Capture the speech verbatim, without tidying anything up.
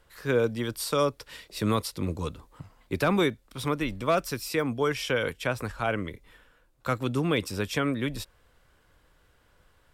к девятьсот семнадцатому году. И там будет, посмотрите, двадцать семь больше частных армий. Как вы думаете, зачем люди...